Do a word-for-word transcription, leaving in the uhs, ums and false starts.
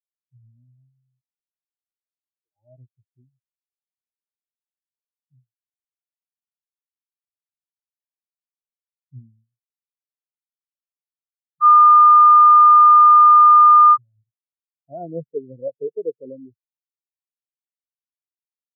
Mm, claro que sí. Mm, mm, claro. Ah, no, pues verdad, soy de Colombia.